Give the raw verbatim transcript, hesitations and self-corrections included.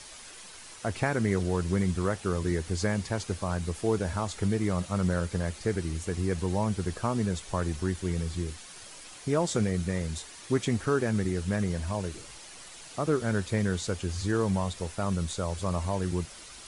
Academy Award-winning director Elia Kazan testified before the House Committee on Un-American Activities that he had belonged to the Communist Party briefly in his youth. He also named names, which incurred enmity of many in Hollywood. Other entertainers such as Zero Mostel found themselves on a Hollywood